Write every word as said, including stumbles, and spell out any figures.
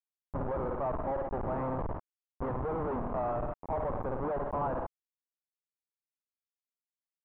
whether across multiple lanes, is literally uh, almost in real time